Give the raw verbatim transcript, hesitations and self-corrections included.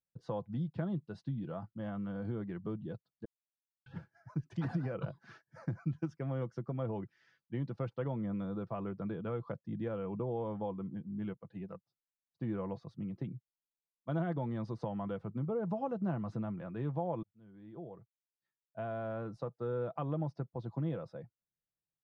sa att vi kan inte styra med en högre budget tidigare. Det ska man ju också komma ihåg. Det är ju inte första gången det faller, utan det, det har ju skett tidigare, och då valde Miljöpartiet att styra och låtsas som ingenting. Men den här gången så sa man det för att nu börjar valet närma sig, nämligen. Det är ju val nu i år. Eh, så att eh, alla måste positionera sig.